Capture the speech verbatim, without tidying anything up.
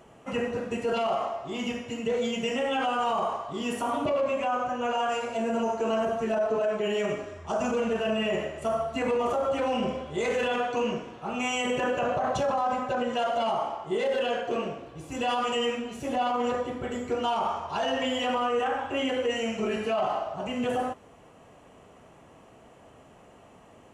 സൃഷ്ടിച്ചത് ഈജിപ്തിന്റെ ഈ ദിനങ്ങളാണ്, ഈ സംഭവ വികാസങ്ങളാണ് എന്ന് നമുക്ക് മനസ്സിലാക്കുവാൻ കഴിയും. അതുകൊണ്ട് തന്നെ സത്യവും അസത്യവും ഏതൊരാൾക്കും, അങ്ങേയറ്റത്തെ പക്ഷപാതിത്വമില്ലാത്ത ഏതൊരാൾക്കും ഇസ്ലാമിനെയും ഇസ്ലാം ഉയർത്തിപ്പിടിക്കുന്ന ആത്മീയമായ രാഷ്ട്രീയത്തെയും കുറിച്ച് അതിന്റെ